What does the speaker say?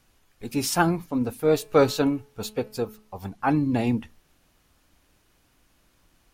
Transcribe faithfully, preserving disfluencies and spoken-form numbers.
It is sung from the first-person perspective of an unnamed